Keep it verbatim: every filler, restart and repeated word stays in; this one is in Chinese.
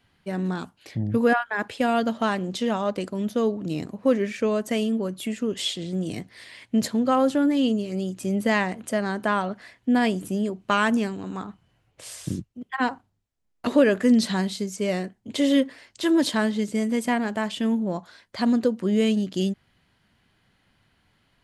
年嘛，如嗯果要拿 P R 的话，你至少得工作五年，或者说在英国居住十年。你从高中那一年你已经在加拿大了，那已经有八年了嘛？嗯那或者更长时间，就是这么长时间在加拿大生活，他们都不愿意给